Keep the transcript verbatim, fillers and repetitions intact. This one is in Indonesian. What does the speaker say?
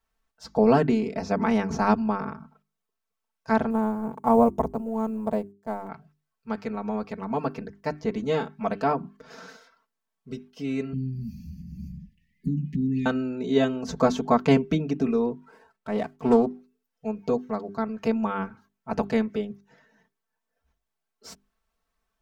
sekolah di S M A yang sama. Karena awal pertemuan mereka makin lama makin lama makin dekat, jadinya mereka bikin kumpulan yang suka-suka camping gitu loh, kayak klub untuk melakukan kemah atau camping.